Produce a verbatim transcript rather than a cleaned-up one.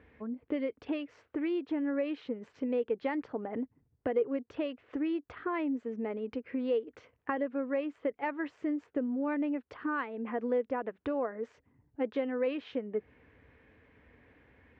that it takes three generations to make a gentleman, but it would take three times as many to create, out of a race that ever since the morning of time had lived out of doors, a generation that